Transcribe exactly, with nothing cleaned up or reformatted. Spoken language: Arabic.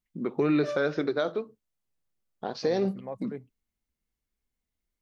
بكل السلاسل بتاعته، والريف عشان المصري.